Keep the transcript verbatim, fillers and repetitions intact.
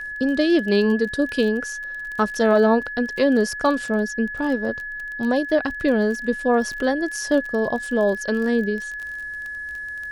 In the evening, the two kings, after a long and earnest conference in private, made their appearance before a splendid circle of lords and ladies.